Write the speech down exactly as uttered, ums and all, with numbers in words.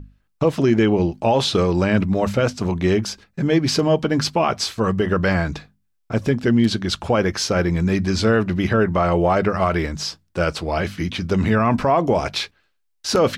Hopefully they will also land more festival gigs and maybe some opening spots for a bigger band. I think their music is quite exciting and they deserve to be heard by a wider audience. That's why I featured them here on Prog Watch. So if